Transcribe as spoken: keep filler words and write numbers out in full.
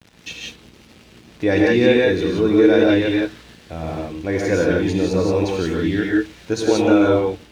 The idea is a really good idea. Um, like I said, I've been using those other ones for a year. This one, though,